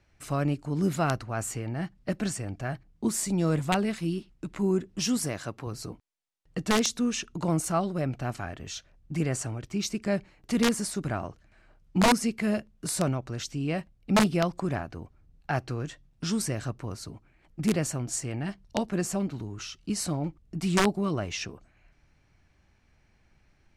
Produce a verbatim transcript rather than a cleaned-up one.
fónico levado à cena apresenta O senhor Valéry, por José Raposo. Textos: Gonçalo M. Tavares. Direção artística: Teresa Sobral. Música, sonoplastia: Miguel Curado. Ator: José Raposo. Direção de cena, operação de luz e som: Diogo Aleixo.